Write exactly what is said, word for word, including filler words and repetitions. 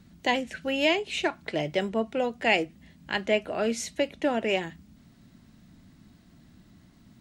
Daeth wyau siocled yn boblogaidd adeg oes Fictoria.